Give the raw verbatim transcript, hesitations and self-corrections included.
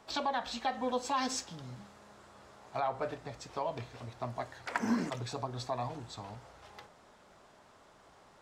třeba například byl docela hezký. Ale já opět teď nechci to, abych, abych tam pak, abych se pak dostal nahoru, co?